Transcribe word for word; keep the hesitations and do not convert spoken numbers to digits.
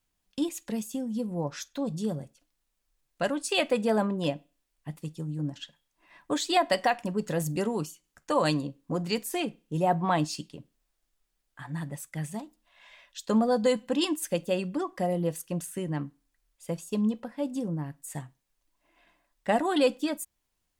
и спросил его, что делать. «Поручи это дело мне», – ответил юноша. «Уж я-то как-нибудь разберусь, кто они, мудрецы или обманщики». А надо сказать, что молодой принц, хотя и был королевским сыном, совсем не походил на отца. Король-отец